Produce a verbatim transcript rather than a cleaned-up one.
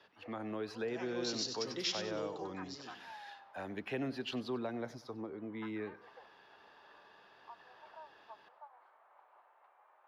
Ich mache 'n neues Label mit Boys of Fire und, ähm, wir kennen uns jetzt schon so lang, lass uns doch mal irgendwie